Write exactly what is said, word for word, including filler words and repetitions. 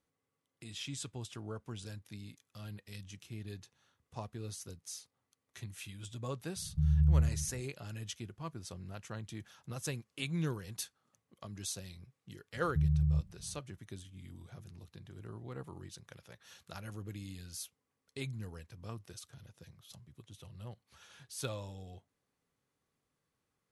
is she supposed to represent the uneducated populace that's confused about this? And when I say uneducated populace, I'm not trying to, I'm not saying ignorant. I'm just saying you're arrogant about this subject because you haven't looked into it or whatever reason kind of thing. Not everybody is ignorant about this kind of thing. Some people just don't know. So